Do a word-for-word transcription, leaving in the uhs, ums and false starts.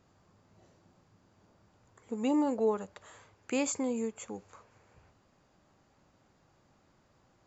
любимый город песня ютуб